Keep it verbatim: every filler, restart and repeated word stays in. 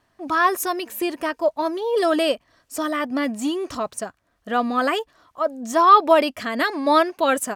Balsamic सिरकाको अमिलोले सलादमा जिङ थप्छ र मलाई अझ बढी खान मन पर्छ।